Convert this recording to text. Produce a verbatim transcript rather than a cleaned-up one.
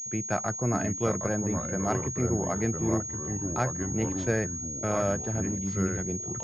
pýta, ako na employer branding pre marketingovú agentúru, ak nechce uh, ťahať ľudí z iných agentúr.